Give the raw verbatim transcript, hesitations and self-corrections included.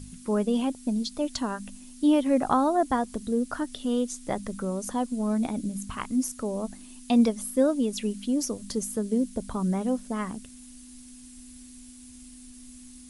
Before they had finished their talk, he had heard all about the blue cockades that the girls had worn at Miss Patten's school, and of Sylvia's refusal to salute the palmetto flag.